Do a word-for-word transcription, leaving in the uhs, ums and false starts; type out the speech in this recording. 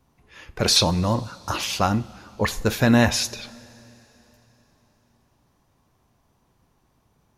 Personol allan wrth y ffenest.